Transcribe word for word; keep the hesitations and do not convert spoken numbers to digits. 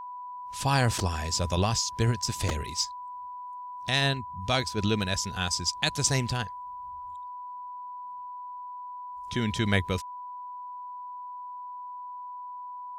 Fireflies are the lost spirits of fairies. And bugs with luminescent asses at the same time. Two and two make both.